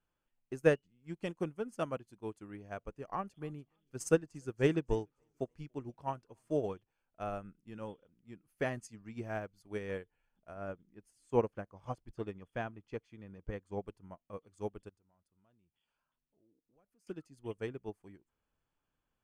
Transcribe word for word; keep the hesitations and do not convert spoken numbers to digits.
is that you can convince somebody to go to rehab, but there aren't many facilities available for people who can't afford, um, you know, you know, fancy rehabs where uh, it's sort of like a hospital and your family checks you in and they pay exorbitant, uh, exorbitant amounts of money. What facilities were available for you?